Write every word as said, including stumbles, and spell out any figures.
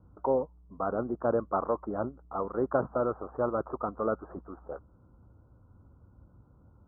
Barandikaren parrokian aurreikastaro sozial batzuk antolatu zituzten.